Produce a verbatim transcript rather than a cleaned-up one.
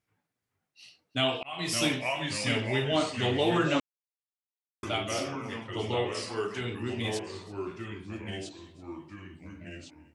Now, obviously, now, obviously, you know, we want the lower number. That's the lowest. We're doing group meetings. We're doing group meetings. We're doing group meetings.